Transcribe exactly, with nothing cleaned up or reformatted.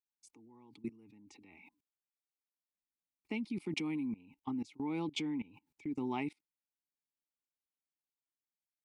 the world we live in today. Thank you for joining me on this royal journey through the life